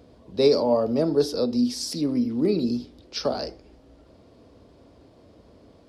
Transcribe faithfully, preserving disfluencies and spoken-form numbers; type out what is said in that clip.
They are members of the Siririni tribe.